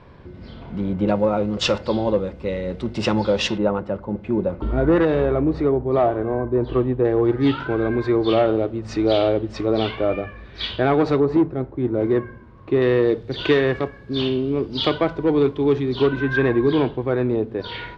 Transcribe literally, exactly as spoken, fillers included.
di, di lavorare in un certo modo, perché tutti siamo cresciuti davanti al computer. Avere la musica popolare, no, dentro di te, o il ritmo della musica popolare, della pizzica, della pizzica dell'antata, è una cosa così tranquilla che, che perché fa, mh, fa parte proprio del tuo codice genetico, tu non puoi fare niente.